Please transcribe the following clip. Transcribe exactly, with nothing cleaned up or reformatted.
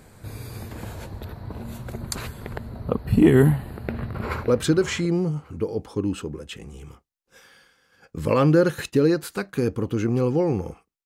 Up here. Ale především do obchodu s oblečením. Wallander chtěl jet také, protože měl volno.